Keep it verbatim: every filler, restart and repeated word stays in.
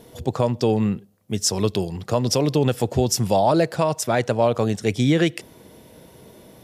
Kanton mit Solothurn. Kanton Solothurn hat vor kurzem Wahlen gehabt, zweiter Wahlgang in die Regierung.